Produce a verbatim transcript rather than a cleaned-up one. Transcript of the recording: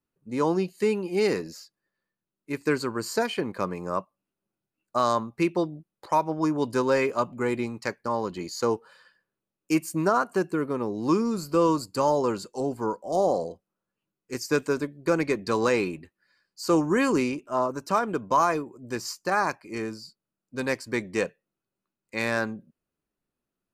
The only thing is, if there's a recession coming up, um, people probably will delay upgrading technology. So it's not that they're going to lose those dollars overall. It's that they're going to get delayed. So really, uh, the time to buy this stack is the next big dip. And